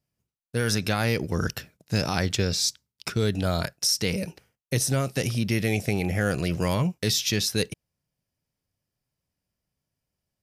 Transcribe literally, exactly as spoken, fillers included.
There's a guy at work that I just could not stand. It's not that he did anything inherently wrong. It's just that